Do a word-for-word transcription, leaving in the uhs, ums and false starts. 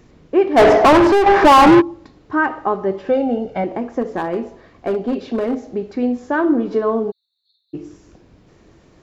It has also formed part of the training and exercise engagements between some regional navies.